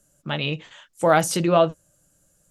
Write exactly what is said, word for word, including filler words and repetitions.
money for us to do all